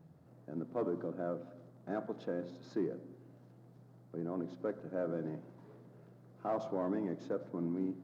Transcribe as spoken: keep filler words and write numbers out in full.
and the public will have ample chance to see it. We don't expect to have any housewarming except when we